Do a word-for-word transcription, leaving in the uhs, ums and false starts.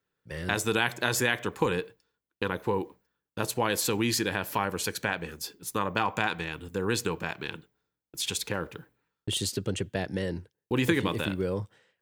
man. As the act, as the actor put it, and I quote, "That's why it's so easy to have five or six Batmans. It's not about Batman. There is no Batman. It's just a character. It's just a bunch of Batmen. What do you think if, about if that? You will.